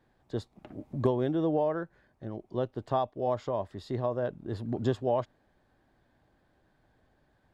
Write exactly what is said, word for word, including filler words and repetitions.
just go into the water and let the top wash off. You see how that is just washed?